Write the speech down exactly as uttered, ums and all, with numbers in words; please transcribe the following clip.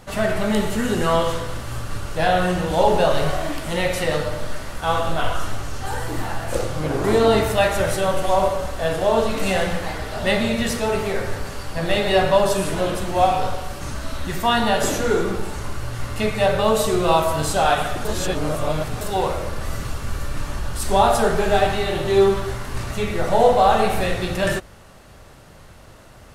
Try to come in through the nose, down into the low belly, and exhale out the mouth. We're going to really flex ourselves low, as low as you can. Maybe you just go to here, and maybe that Bosu is a little too wobbly. You find that's true, kick that Bosu off to the side, on the floor. Squats are a good idea to do. Keep your whole body fit because